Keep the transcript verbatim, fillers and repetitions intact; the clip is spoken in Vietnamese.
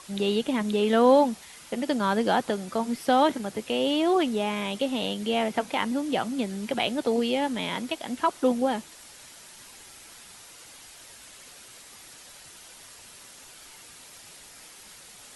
gì với cái hầm gì luôn. Cái đó tôi ngồi tôi gõ từng con số, xong rồi tôi kéo dài cái hàng ra, rồi xong cái ảnh hướng dẫn nhìn cái bảng của tôi á, mà ảnh chắc ảnh khóc luôn quá.